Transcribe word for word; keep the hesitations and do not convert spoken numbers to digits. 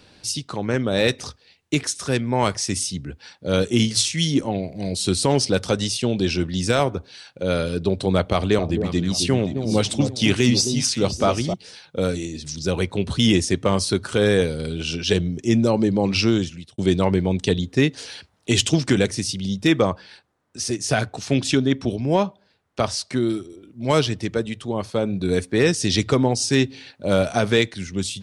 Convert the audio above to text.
réussit quand même à être extrêmement accessible. Euh, et il suit en, en ce sens la tradition des jeux Blizzard euh, dont on a parlé en début d'émission. Moi, je trouve qu'ils réussissent leur pari. Euh, et vous aurez compris, et c'est pas un secret, euh, j'aime énormément le jeu et je lui trouve énormément de qualité. Et je trouve que l'accessibilité, ben, c'est, ça a fonctionné pour moi. Parce que moi, j'étais pas du tout un fan de F P S et j'ai commencé euh, avec, je me suis